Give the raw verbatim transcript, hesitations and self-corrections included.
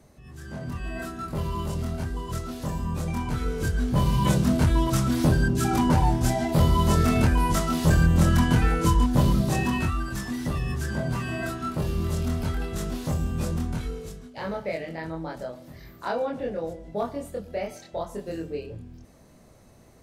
I'm a parent, I'm a mother. I want to know what is the best possible way